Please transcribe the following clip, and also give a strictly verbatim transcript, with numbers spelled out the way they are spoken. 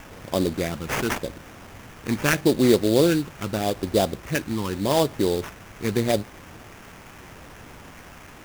on the GABA system. In fact, what we have learned about the gabapentinoid molecules is they have